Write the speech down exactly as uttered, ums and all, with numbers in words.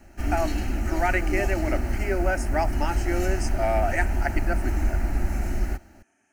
Um, Karate Kid and what a P O S Ralph Macchio is, uh, yeah, I could definitely do that.